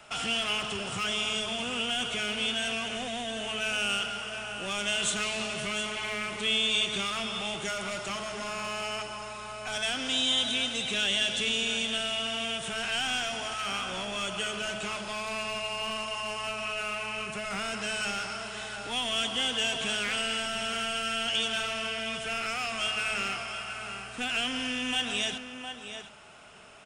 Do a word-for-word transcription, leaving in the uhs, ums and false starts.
الآخرة خير لك من الأولى ولسوف يعطيك ربك فترضى ألم يجدك يتيما فآوى ووجدك ضالا فهدى ووجدك عائلا فأغنى فأما اليتيم